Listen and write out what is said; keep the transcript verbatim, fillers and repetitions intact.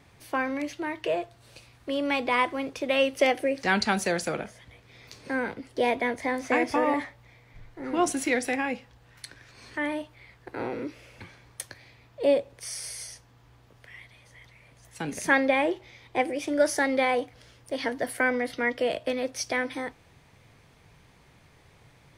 farmer's market. Me and my dad went today. It's every... Downtown Sarasota. Um, yeah, downtown Sarasota. Hi, Paul. Um, Who else is here? Say hi. Hi. Um, it's Friday, Saturday, Sunday. Sunday. Every single Sunday, they have the farmer's market, and it's downtown.